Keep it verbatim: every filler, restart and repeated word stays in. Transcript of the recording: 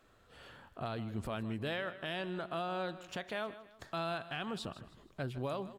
Uh, you can find me there, and uh, check out uh, Amazon as well.